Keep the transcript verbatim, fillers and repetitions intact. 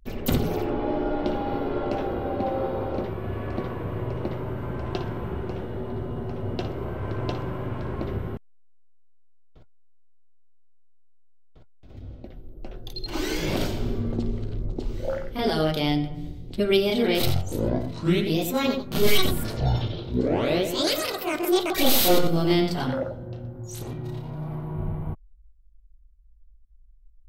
Hello again. To reiterate, previous one. Momentum.